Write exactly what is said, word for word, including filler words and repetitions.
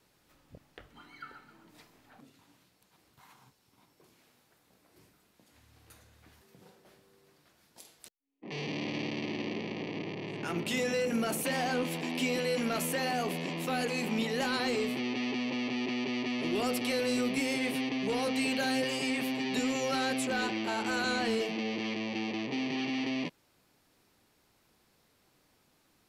I'm killing myself, killing myself, fight with me life. What can you give? What did I leave? Do I try?